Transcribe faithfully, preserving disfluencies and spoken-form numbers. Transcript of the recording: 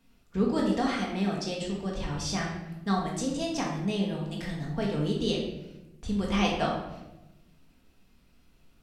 如果你都还没有接触过调香，那我们今天讲的内容你可能会有一点听不太懂。